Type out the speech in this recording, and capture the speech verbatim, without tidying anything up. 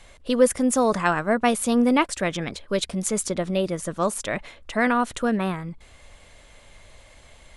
He was consoled, however, by seeing the next regiment, which consisted of natives of Ulster, turn off to a man.